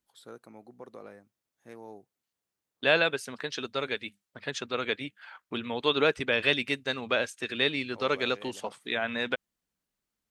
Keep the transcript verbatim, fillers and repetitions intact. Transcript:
خسارة كان موجود برضه على ايام هو هو لا لا بس ما كانش للدرجه دي، ما كانش للدرجه دي. والموضوع دلوقتي بقى غالي جدا وبقى استغلالي هو لدرجه بقى لا غالي توصف حرفيا. يعني.